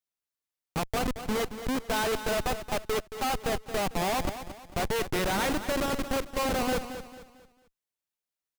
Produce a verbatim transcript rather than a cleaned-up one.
अपन पीएचडी कार्यक्रमक अपेक्षा सँ हम कने डेराइल केना अनुभव कऽ रहल छी।